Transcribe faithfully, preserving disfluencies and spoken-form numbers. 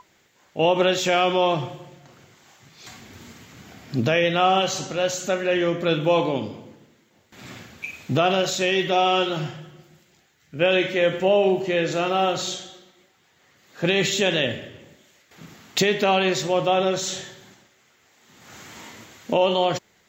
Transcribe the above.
obraćamo, da i nas predstavljaju pred Bogom. Danas je i dan velike pouke za nas, hrišćane. Čitali smo danas ono